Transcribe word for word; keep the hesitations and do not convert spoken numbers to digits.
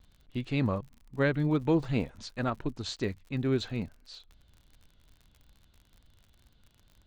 He came up, grabbed me with both hands, and I put the stick into his hands.